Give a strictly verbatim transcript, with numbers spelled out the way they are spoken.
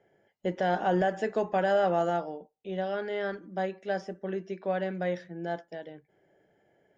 Eta aldatzeko parada badago, iraganean bai klase politikoaren bai jendartearen.